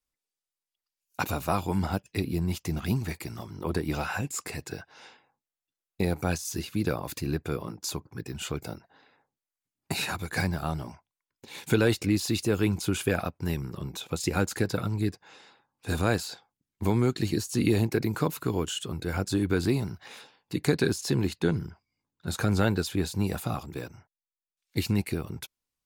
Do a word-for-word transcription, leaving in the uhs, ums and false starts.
Aber warum hat er ihr nicht den Ring weggenommen oder ihre Halskette? Er beißt sich wieder auf die Lippe und zuckt mit den Schultern. Ich habe keine Ahnung. Vielleicht ließ sich der Ring zu schwer abnehmen, und was die Halskette angeht, wer weiß, womöglich ist sie ihr hinter den Kopf gerutscht und er hat sie übersehen. Die Kette ist ziemlich dünn. Es kann sein, dass wir es nie erfahren werden. Ich nicke und